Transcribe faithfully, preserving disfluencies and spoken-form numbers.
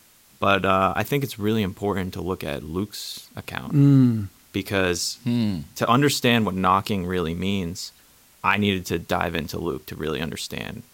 But uh, I think it's really important to look at Luke's account mm. because mm. to understand what knocking really means, I needed to dive into Luke to really understand